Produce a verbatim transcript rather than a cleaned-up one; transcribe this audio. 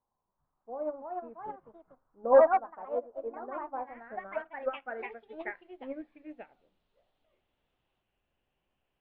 Novo na parede, ele não vai funcionar. A parede vai ficar inutilizável.